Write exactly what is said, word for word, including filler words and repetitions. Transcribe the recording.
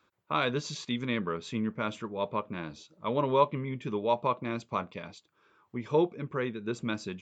Hi, this is Stephen Ambrose, Senior Pastor at Wapak Naz. I want to welcome you to the Wapak Naz podcast. We hope and pray that this message